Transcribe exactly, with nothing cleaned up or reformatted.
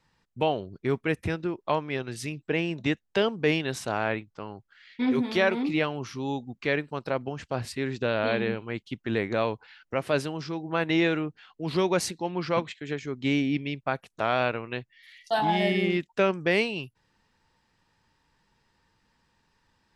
Bom, eu pretendo ao menos empreender também nessa área, então eu quero Uhum, criar um jogo, quero encontrar bons parceiros da área, sim. uma equipe legal para fazer um jogo maneiro, um jogo assim como os jogos que eu já joguei e me impactaram, né? Claro. E também